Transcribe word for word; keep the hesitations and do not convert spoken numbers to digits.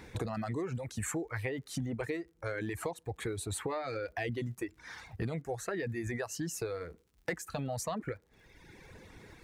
que dans la main gauche, donc il faut rééquilibrer euh, les forces pour que ce soit euh, à égalité. Et donc pour ça, il y a des exercices euh, extrêmement simples